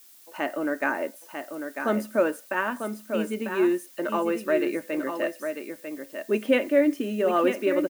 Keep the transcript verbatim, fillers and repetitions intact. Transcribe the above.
pet owner guides. Pet owner guides. Plums Pro is fast, Plums Pro easy is to fast, use, and always right at your fingertips. Always right at your fingertips. We can't guarantee you'll we always be able to